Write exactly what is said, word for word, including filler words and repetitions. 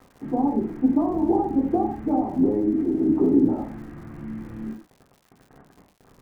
Sorry, it's all it was, the duck stuff. Wait isn't good enough.